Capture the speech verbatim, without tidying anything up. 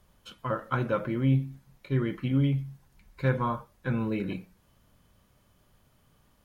are Ida Piri, Katy Perry, Keva, and Lily.